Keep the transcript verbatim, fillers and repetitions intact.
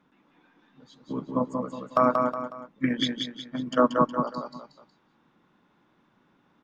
with love of God, music, and drama.